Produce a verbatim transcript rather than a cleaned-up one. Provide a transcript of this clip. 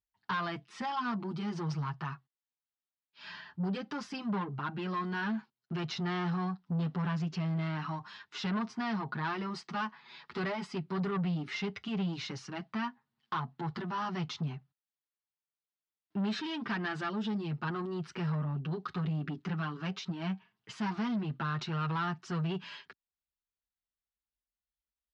ale celá bude zo zlata. Bude to symbol Babylona, večného, neporaziteľného, všemocného kráľovstva, ktoré si podrobí všetky ríše sveta a potrvá večne. Myšlienka na založenie panovníckeho rodu, ktorý by trval večne, sa veľmi páčila vládcovi,